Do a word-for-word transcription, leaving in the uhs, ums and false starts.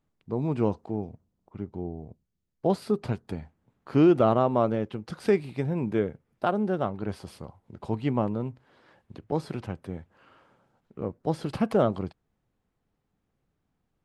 너무 좋았고, 그리고 버스 탈 때, 그 나라만의 좀 특색이긴 했는데, 다른 데는 안 그랬었어. 근데 거기만은 이제 버스를 탈 때, 어, 버스를 탈 때는 안 그랬지.